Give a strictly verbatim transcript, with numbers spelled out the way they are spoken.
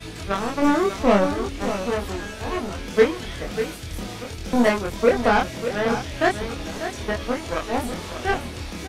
And they would break up and